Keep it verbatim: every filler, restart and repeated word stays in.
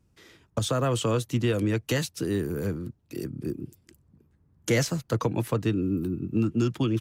Og så er der jo så også de der mere gas, øh, øh, gasser, der kommer fra den nedbrydning.